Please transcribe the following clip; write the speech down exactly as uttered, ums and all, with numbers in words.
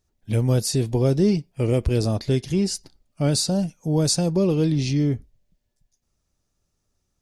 Le motif brodé représente le Christ, un saint ou un symbole religieux.